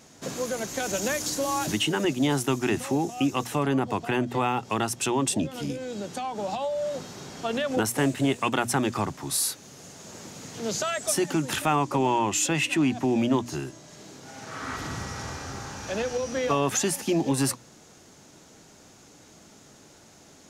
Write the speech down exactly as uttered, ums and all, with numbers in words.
Wycinamy gniazdo gryfu i otwory na pokrętła oraz przełączniki. Następnie obracamy korpus. Cykl trwa około sześć i pół minuty. Po wszystkim uzyskujemy